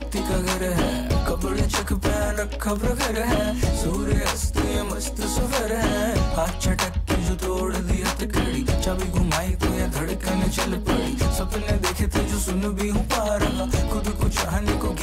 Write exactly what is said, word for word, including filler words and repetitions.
का घर है, कपड़े चक पे रखा प्रखर है, सूर्य अस्त मस्त सफर है, हाथ चटक के जो तोड़ दी हथकड़ी, चाबी घुमाई तो ये धड़कन चल पड़ी, सपने देखे थे जो सुन भी हूँ पा रहा, खुद को चाहने को